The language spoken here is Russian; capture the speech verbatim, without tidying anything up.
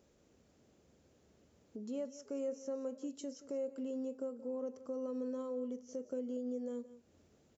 детская соматическая клиника город коломна улица калинина